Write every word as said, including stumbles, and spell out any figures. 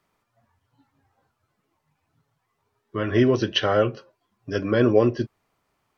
When he was a child, that man wanted